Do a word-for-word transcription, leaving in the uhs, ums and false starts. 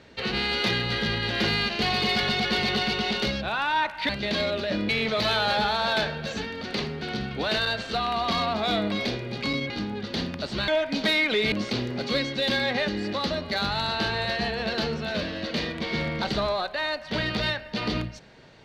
I couldn't believe my eyes when I saw her. I couldn't believe twisting her hips for the guys. I saw her dance with them.